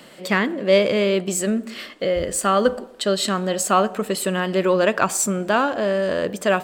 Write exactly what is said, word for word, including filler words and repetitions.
ve e, bizim e, sağlık çalışanları, sağlık profesyonelleri olarak aslında e, bir taraftan